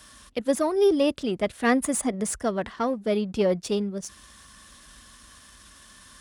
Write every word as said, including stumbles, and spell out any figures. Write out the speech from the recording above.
It was only lately that Francis had discovered how very dear Jane was.